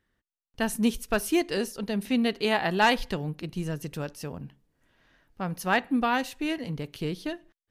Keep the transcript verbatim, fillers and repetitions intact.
dass nichts passiert ist und empfindet eher Erleichterung in dieser Situation. Beim zweiten Beispiel in der Kirche